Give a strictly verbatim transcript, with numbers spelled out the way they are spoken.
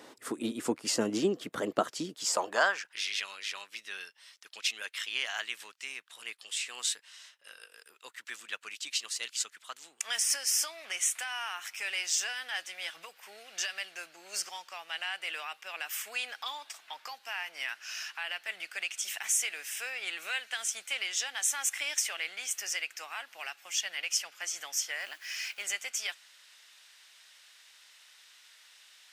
Il faut, il faut qu'ils s'indignent, qu'ils prennent parti, qu'ils s'engagent. J'ai, j'ai envie de, de continuer à crier, à aller voter, prenez conscience, euh, occupez-vous de la politique, sinon c'est elle qui s'occupera de vous. Ce sont des stars que les jeunes admirent beaucoup. Jamel Debbouze, Grand Corps Malade et le rappeur La Fouine entrent en campagne. À l'appel du collectif Assez le Feu, ils veulent inciter les jeunes à s'inscrire sur les listes électorales pour la prochaine élection présidentielle. Ils étaient hier